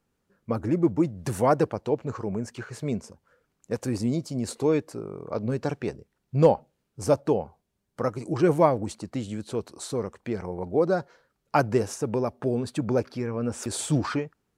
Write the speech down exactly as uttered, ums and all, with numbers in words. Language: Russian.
могли бы быть два допотопных румынских эсминца. Это, извините, не стоит одной торпеды. Но зато уже в августе тысяча девятьсот сорок первого года Одесса была полностью блокирована с суши